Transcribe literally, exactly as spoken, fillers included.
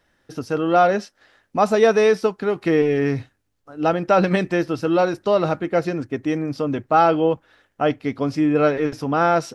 estos celulares. Más allá de eso, creo que lamentablemente estos celulares, todas las aplicaciones que tienen son de pago. Hay que considerar eso más.